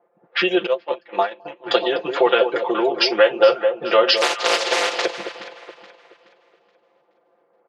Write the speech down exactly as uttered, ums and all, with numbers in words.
Viele Dörfer und Gemeinden unterhielten vor der ökologischen Wende in Deutschland